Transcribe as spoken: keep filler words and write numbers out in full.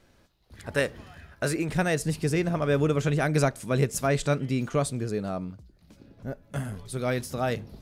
Hat er... Also ihn kann er jetzt nicht gesehen haben, aber er wurde wahrscheinlich angesagt, weil hier zwei standen, die ihn crossen gesehen haben. Sogar jetzt drei.